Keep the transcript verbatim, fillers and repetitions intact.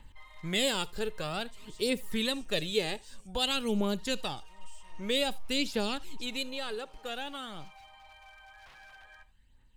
मैं आखरकार एह् फिल्म करियै बड़ा रोमांचत आं! में हफ्तें शा इ'दी निहालप करा ना आं।